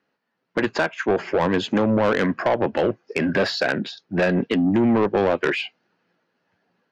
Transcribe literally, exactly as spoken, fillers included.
but its actual form is no more improbable, in this sense, than innumerable others.